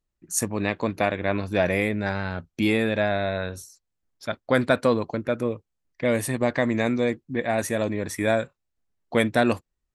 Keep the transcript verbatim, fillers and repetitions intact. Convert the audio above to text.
Se ponía a contar granos de arena, piedras, o sea, cuenta todo, cuenta todo. Que a veces va caminando de- de- hacia la universidad, cuenta los